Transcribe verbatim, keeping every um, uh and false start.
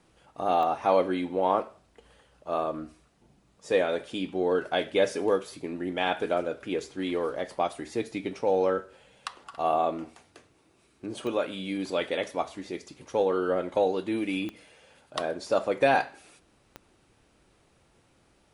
uh, however you want. Um, say on a keyboard, I guess it works. You can remap it on a P S three or Xbox three sixty controller. Um, this would let you use like an Xbox three sixty controller on Call of Duty and stuff like that.